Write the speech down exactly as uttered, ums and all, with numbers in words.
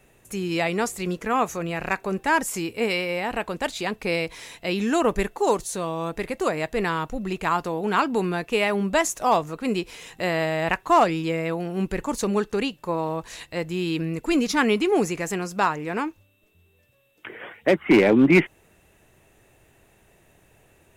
ai nostri microfoni a raccontarsi e a raccontarci anche il loro percorso, perché tu hai appena pubblicato un album che è un best of, quindi eh, raccoglie un, un percorso molto ricco eh, di quindici anni di musica, se non sbaglio, no? Eh sì, è un disco